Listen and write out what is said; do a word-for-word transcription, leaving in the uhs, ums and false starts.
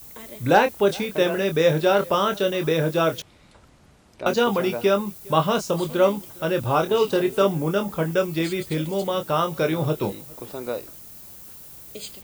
Black પછી તેમણે બે હજાર પાંચ અને બે હજાર છ રાજામણિક્યમ, મહાસમુદ્રમ અને ભાર્ગવ ચરિતમ મુનમ ખંડમ જેવી ફિલ્મોમાં કામ કર્યું હતું.